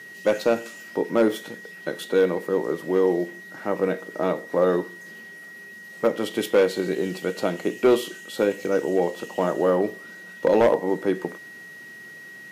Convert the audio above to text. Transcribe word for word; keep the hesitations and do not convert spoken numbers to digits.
better, but most external filters will have an outflow that just disperses it into the tank. It does circulate the water quite well, but a lot of other people